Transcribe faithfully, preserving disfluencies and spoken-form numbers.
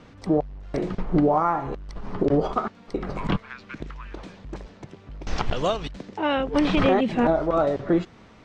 Why? Why? Why? I love you. Uh, one hit eighty-five. Uh, well, I appreciate